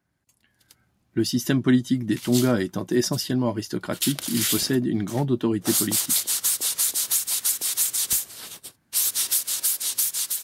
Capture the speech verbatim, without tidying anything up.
Le système politique des Tonga étant essentiellement aristocratique, il possède une grande autorité politique.